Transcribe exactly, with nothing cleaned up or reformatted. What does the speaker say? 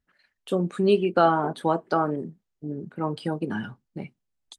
좀 분위기가 좋았던 음 그런 기억이 나요. 네.